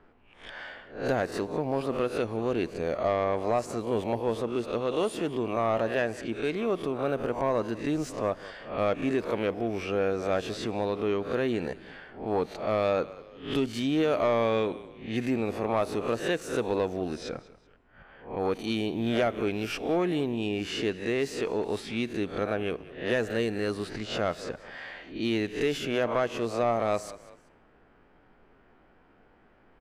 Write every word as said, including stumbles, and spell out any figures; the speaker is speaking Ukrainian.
Так, цілком можна про це говорити. А, власне, ну, з мого особистого досвіду, на радянський період у мене припало дитинство, а, підлітком я був вже за часів молодої України. От, а, тоді а, єдину інформацію про секс – це була вулиця. От, і ніякої ні в школі, ні ще десь освіти, принаймні, я з нею не зустрічався. І те, що я бачу зараз